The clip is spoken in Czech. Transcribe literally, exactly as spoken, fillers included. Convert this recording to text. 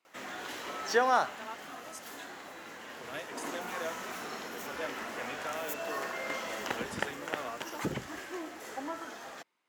Čema? Ona je extrémně reaktivní. Vzhledem chemika je to velice zajímavá látka.